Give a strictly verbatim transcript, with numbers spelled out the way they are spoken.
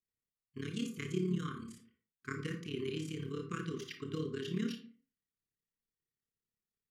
Но есть один нюанс. Когда ты на резиновую подушечку долго жмешь,